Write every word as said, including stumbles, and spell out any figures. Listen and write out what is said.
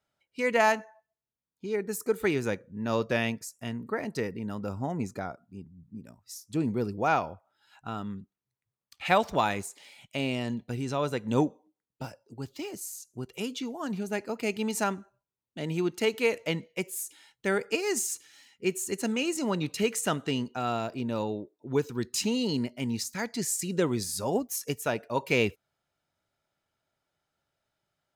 Here, Dad. Here, this is good for you. He's like, no thanks. And granted, you know, the homie's got, you know, he's doing really well, um, health wise. And, but he's always like, nope. But with this, with A G one, he was like, okay, give me some. And he would take it. And it's, there is, it's, it's amazing when you take something, uh, you know, with routine and you start to see the results. It's like, okay,